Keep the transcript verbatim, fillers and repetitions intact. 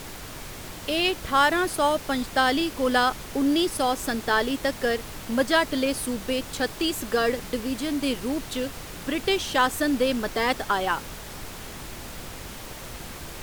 एह् ठारां सौ पंजताली कोला उन्नी सौ संताली तक्कर मझाटले सूबे छत्तीसगढ़ डिवीजन दे रूप च ब्रिटिश शासन दे मतैह्त आया।